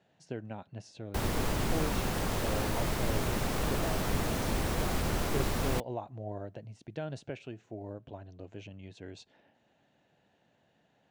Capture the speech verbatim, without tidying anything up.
they're not necessarily there's still a lot more that needs to be done, especially for blind and low vision users.